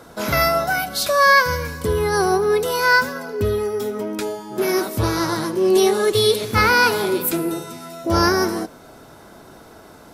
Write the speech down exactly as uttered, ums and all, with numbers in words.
看晚耍丢鸟牛，那放牛的孩子我。